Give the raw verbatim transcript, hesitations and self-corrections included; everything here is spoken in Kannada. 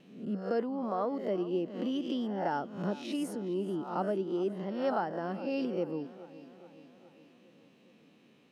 ಇಬ್ಬರೂ ಮಾವುತರಿಗೆ ಪ್ರೀತಿಯಿಂದ ಬಕ್ಷೀಸು ನೀಡಿ ಅವರಿಗೆ ಧನ್ಯವಾದ ಹೇಳಿದೆವು.